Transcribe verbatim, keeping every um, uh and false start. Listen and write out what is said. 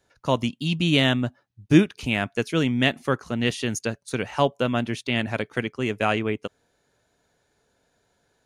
called the E B M Boot Camp that's really meant for clinicians to sort of help them understand how to critically evaluate the